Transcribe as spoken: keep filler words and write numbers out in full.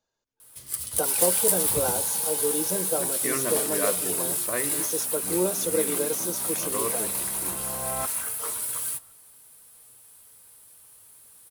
Tampoc queden clars els orígens del mateix terme llatina i s'especula sobre diverses possibilitats.